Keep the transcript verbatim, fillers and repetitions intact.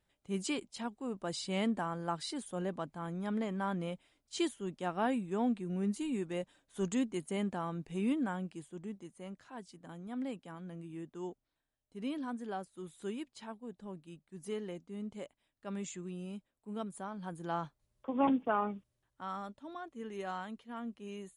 대지 자꾸 바시엔당 락시 솔레바당 냠레 나네 치수 갸가 용기 문지 유베 소드 디젠당 배윤난기 소드 디젠 카지당 냠레 갸는 유도 디린 한질라 수 소입 자꾸 토기 규제레 든테 감슈인 공감상 한질라 공감상 아 토마딜리아 안키랑기